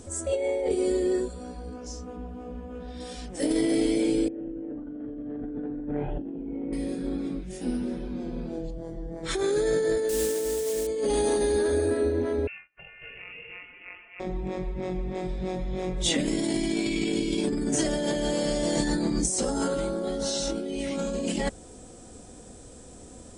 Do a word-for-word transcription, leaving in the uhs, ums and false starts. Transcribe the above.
Serious. They trains and sewing machine.